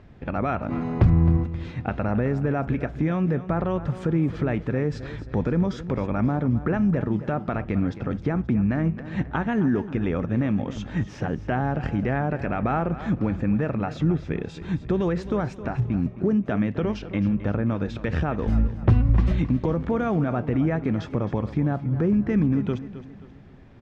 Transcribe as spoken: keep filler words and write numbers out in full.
Grabar. A través de la aplicación de Parrot Free Fly tres podremos programar un plan de ruta para que nuestro Jumping Knight haga lo que le ordenemos: saltar, girar, grabar o encender las luces. Todo esto hasta cincuenta metros en un terreno despejado. Incorpora una batería que nos proporciona veinte minutos